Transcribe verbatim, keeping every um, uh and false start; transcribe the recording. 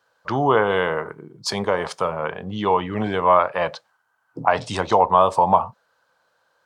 Du øh, tænker efter ni år i Unilever, at ej, de har gjort meget for mig.